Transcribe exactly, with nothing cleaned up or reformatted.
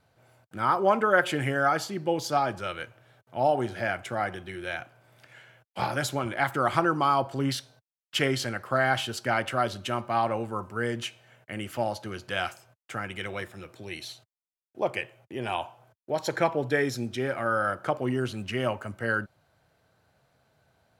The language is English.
Not One Direction here. I see both sides of it. Always have tried to do that. Wow, this one, after a hundred-mile police chase and a crash, this guy tries to jump out over a bridge, and he falls to his death trying to get away from the police. Look at, you know, what's a couple days in jail or a couple years in jail compared